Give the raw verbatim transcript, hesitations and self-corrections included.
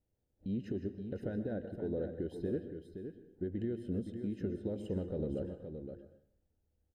İyi çocuk, efendi erkek olarak gösterir ve biliyorsunuz iyi çocuklar sona kalırlar.